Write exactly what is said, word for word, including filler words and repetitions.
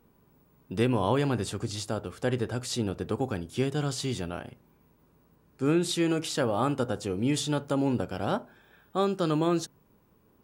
でも青山で食事した後ふたりでタクシーに乗ってどこかに消えたらしいじゃない。文集の記者はあんたたちを見失ったもんだから、あんたのマンション